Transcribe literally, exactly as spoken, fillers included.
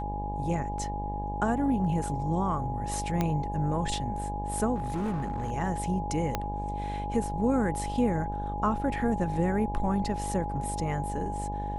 Yet, uttering his long, restrained emotions so vehemently as he did, his words here offered her the very point of circumstances